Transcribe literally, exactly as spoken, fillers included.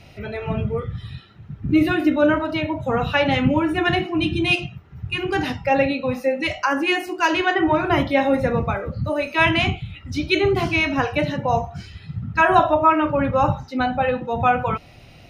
মানে মনবোৰ নিজৰ জীৱনৰ প্ৰতি একো ভৰসাই নাই মোৰ যে মানে শুনি কিনে কেনেকুৱা ধাক্কা লাগি গৈছে যে আজি আছো কালি মানে ময়ো নাইকিয়া হৈ যাব পাৰো তো সেইকাৰণে যিকেইদিন থাকে ভালকে থাকক কাৰো অপকাৰ নকৰিব যিমান পাৰে উপকাৰ কৰক